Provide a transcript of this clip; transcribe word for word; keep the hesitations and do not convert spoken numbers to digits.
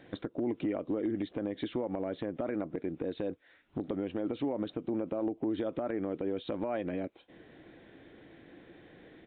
kulkijaa tulee yhdistäneeksi suomalaiseen tarinaperinteeseen, mutta myös meiltä Suomesta tunnetaan lukuisia tarinoita, joissa vainajat